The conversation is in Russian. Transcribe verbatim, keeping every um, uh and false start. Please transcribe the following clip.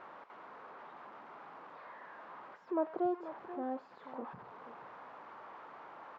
смотреть настьку